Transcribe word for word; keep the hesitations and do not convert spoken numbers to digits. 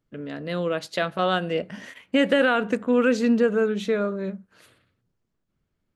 Ya, ne uğraşacağım falan diye. Yeter artık uğraşınca da bir şey olmuyor.